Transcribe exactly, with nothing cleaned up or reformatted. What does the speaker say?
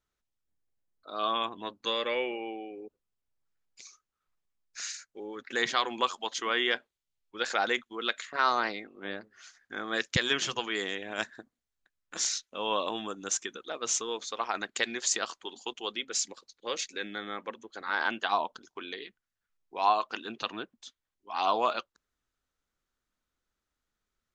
اه، نضاره و... وتلاقي شعره ملخبط شويه، وداخل عليك بيقول لك هاي، ما ما يتكلمش طبيعي. هو هم الناس كده. لا بس هو بصراحة أنا كان نفسي أخطو الخطوة دي بس ما خطيتهاش، لأن أنا برضو كان ع- عندي عائق الكلية، وعائق الإنترنت، وعوائق.